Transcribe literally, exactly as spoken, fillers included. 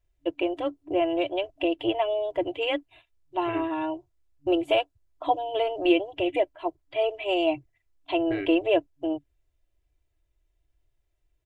được kiến thức, rèn luyện những cái kỹ năng cần thiết, và ừ. mình sẽ không lên biến cái việc học thêm hè thành ừ. cái việc